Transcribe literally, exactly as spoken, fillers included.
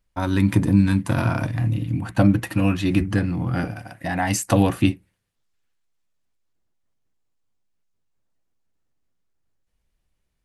على لينكد ان انت يعني مهتم بالتكنولوجيا جدا ويعني عايز تطور فيه.